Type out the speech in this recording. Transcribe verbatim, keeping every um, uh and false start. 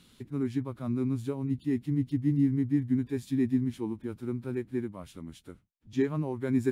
Teknoloji Bakanlığımızca on iki Ekim iki bin yirmi bir günü tescil edilmiş olup yatırım talepleri başlamıştır. Ceyhan Organize